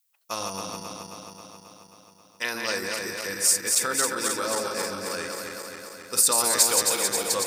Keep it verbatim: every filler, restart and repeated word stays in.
Um, and like, it, it's, it turned out really well, and like, the song I still like, what's up